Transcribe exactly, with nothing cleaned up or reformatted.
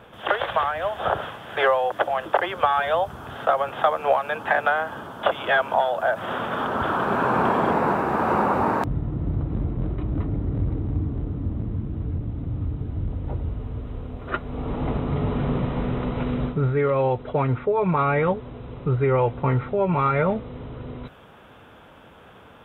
Three mile, zero point three mile, seven seven one antenna, G M all S. Zero point four mile, zero point four mile.